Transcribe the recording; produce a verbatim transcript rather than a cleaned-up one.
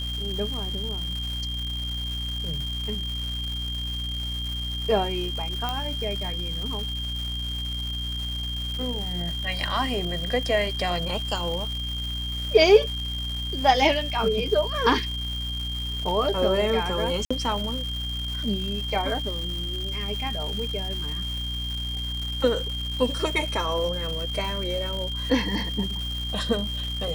Ừm, đúng rồi, đúng rồi. Ừm. Ừm. Rồi bạn có chơi trò gì nữa hông? Ừm, hồi nhỏ thì mình có chơi trò nhảy cầu á. Gì? Là leo lên cầu nhảy xuống á hả? Ủa, Ừ, thường leo lên trò cầu đó nhảy xuống sông á. gì, trò đó thường ai cá độ mới chơi mà. Ừ, hông có cái cầu nào mà cao vậy đâu. Ờ, hồi